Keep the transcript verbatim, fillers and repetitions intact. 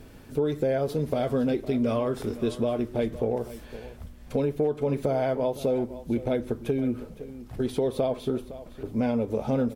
three thousand five hundred eighteen dollars that this body paid for. twenty-four twenty-five also we paid for two resource officers, the amount of one hundred